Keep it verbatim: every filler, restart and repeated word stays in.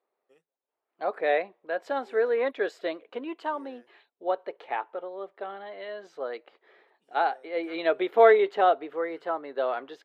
Okay, that sounds really interesting. Can you tell me what the capital of Ghana is? Like, uh, y- you know, before you tell before you tell me though, I'm just